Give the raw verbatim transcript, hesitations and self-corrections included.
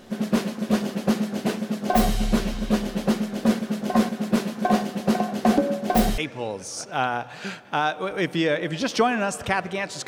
Naples. Uh, uh, if, you, if you're just joining us, the Catholic Answers